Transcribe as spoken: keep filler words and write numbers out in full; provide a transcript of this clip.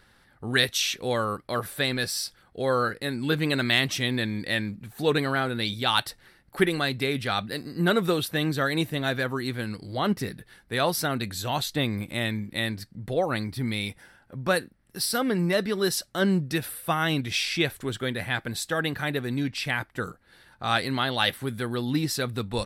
rich or or famous or in living in a mansion and, and floating around in a yacht, quitting my day job. And none of those things are anything I've ever even wanted. They all sound exhausting and, and boring to me. But some nebulous, undefined shift was going to happen, starting kind of a new chapter uh, in my life with the release of the book.